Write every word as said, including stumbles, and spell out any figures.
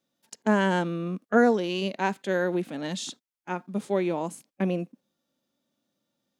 um, early after we finish, uh, before you all, I mean,